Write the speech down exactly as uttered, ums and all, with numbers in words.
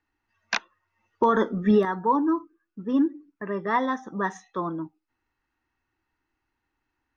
Por via bono vin regalas bastono.